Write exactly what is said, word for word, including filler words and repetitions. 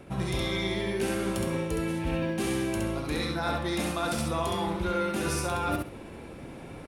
Here, I may not be much longer, this I